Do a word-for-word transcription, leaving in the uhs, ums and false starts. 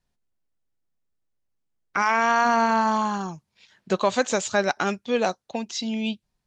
Ah! Donc en fait, ça serait la- un peu la continuité.